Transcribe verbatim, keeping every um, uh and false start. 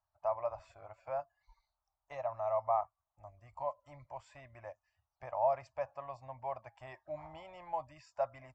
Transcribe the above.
tavola da surf era una roba, non dico impossibile, però rispetto allo snowboard che un minimo di stabilità